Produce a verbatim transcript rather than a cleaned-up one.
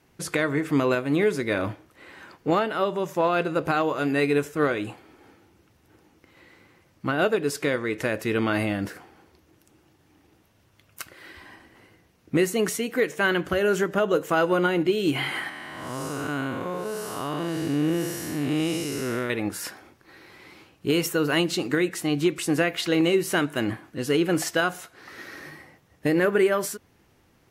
Discovery from eleven years ago. one over four to the power of negative three. My other discovery tattooed on my hand. Missing secret found in Plato's Republic five oh nine D. Writings. Yes, those ancient Greeks and Egyptians actually knew something. There's even stuff that nobody else...